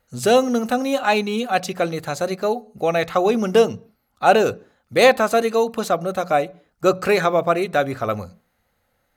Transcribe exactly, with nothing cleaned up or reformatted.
जों नोंथांनि आयनि आथिखालनि थासारिखौ गनायथावै मोनदों आरो बे थासारिखौ फोसाबनो थाखाय गोख्रै हाबाफारि दाबि खालामो।